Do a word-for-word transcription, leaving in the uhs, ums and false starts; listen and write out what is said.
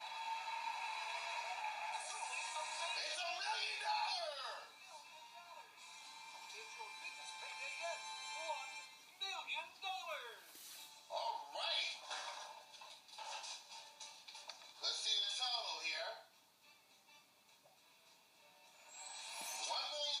It's a million dollars! It's your biggest payday yet. One million dollars! All right. Let's see the total here. One million